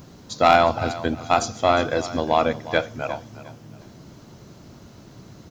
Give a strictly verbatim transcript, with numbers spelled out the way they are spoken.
style has been classified as melodic death metal.